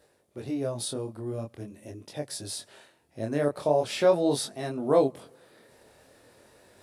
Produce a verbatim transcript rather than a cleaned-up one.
but he also grew up in, in Texas. And they are called Shovels and Rope.